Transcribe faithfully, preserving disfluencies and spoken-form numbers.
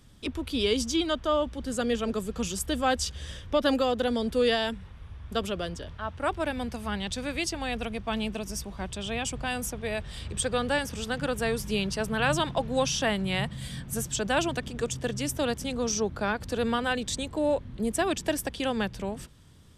I póki jeździ, no to póty zamierzam go wykorzystywać, potem go odremontuję. Dobrze będzie. A propos remontowania, czy wy wiecie, moje drogie panie i drodzy słuchacze, że ja szukając sobie i przeglądając różnego rodzaju zdjęcia, znalazłam ogłoszenie ze sprzedażą takiego czterdziestoletniego Żuka, który ma na liczniku niecałe czterysta kilometrów.